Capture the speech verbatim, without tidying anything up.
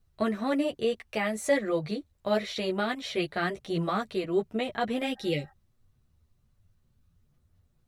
उन्होंने एक कैंसर रोगी और श्रीमान श्रीकांत की मां के रूप में अभिनय किया।